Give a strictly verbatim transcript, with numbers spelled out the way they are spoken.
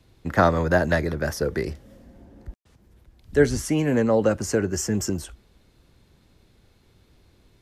in common with that negative S O B. There's a scene in an old episode of The Simpsons